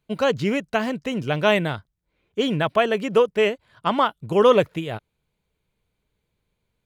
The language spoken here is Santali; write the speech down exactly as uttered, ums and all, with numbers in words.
ᱚᱝᱠᱟ ᱡᱤᱣᱮᱫ ᱛᱟᱦᱮᱱ ᱛᱮᱧ ᱞᱟᱸᱜᱟᱭᱮᱱᱟ ! ᱤᱧ ᱱᱟᱯᱟᱭ ᱞᱟᱹᱜᱤᱫᱚᱜ ᱛᱮ ᱟᱢᱟᱜ ᱜᱚᱲᱚ ᱞᱟᱹᱠᱛᱤᱼᱟ !